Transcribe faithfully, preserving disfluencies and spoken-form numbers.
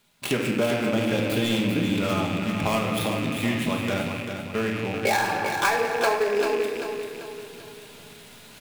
kept you back to make that team and uh, be part of something huge like that. Very cool. Yeah, I was so relieved.